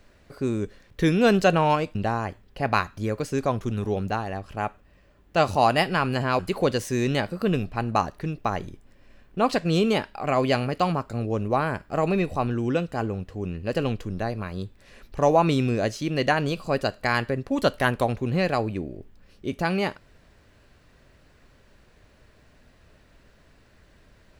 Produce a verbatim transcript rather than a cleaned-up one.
ก็คือถึงเงินจะน้อยได้แค่บาทเดียวก็ซื้อกองทุนรวมได้แล้วครับแต่ขอแนะนำนะฮะที่ควรจะซื้อเนี่ยก็คือ หนึ่งพัน บาทขึ้นไปนอกจากนี้เนี่ยเรายังไม่ต้องมากังวลว่าเราไม่มีความรู้เรื่องการลงทุนและจะลงทุนได้ไหมเพราะว่ามีมืออาชีพในด้านนี้คอยจัดการเป็นผู้จัดการกองทุนให้เราอยู่อีกทั้งเนี่ย